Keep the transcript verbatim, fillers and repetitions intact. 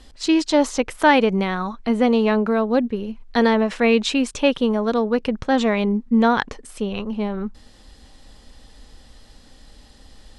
She's just excited now, as any young girl would be, and I'm afraid she's taking a little wicked pleasure in not seeing him.